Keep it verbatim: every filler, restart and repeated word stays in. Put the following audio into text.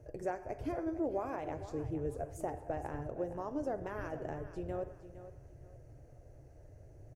exactly. I can't remember why actually he was upset, but uh, when llamas are mad, uh, do you know what?